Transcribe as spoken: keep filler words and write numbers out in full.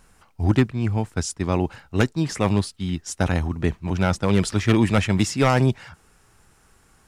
hudebního festivalu letních slavností staré hudby. Možná jste o něm slyšeli už v našem vysílání.